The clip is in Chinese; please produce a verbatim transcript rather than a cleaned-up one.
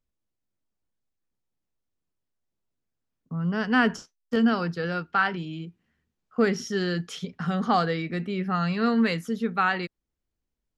哦，那那真的，我觉得巴黎会是挺很好的一个地方，因为我每次去巴黎。